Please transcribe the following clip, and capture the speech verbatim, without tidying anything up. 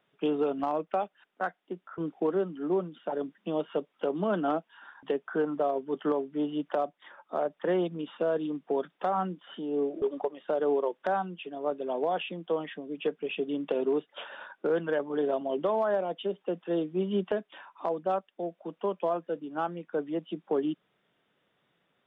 priză înaltă. Practic, în curând, luni, s-ar împlini o săptămână de când a avut loc vizita a trei emisari importanți, un comisar european, cineva de la Washington și un vicepreședinte rus în Republica Moldova, iar aceste trei vizite au dat o cu tot o altă dinamică vieții politice